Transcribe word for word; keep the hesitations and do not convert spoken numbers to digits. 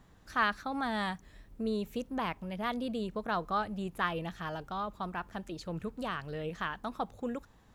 ค่ะเข้ามามีฟีดแบ็กในด้านที่ดีพวกเราก็ดีใจนะคะแล้วก็พร้อมรับคำติชมทุกอย่างเลยค่ะต้องขอบคุณลูก